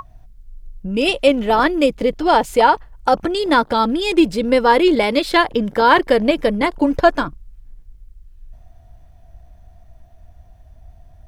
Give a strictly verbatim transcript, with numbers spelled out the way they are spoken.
में एनरान नेतृत्व आसेआ अपनी नाकामियें दी जिम्मेवारी लैने शा इन्कार करने कन्नै कुंठत आं।